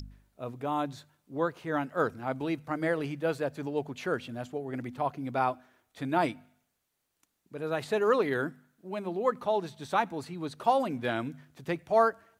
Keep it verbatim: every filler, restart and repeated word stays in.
of God's work here on earth. Now, I believe primarily he does that through the local church, and that's what we're going to be talking about tonight. But as I said earlier, when the Lord called his disciples, he was calling them to take part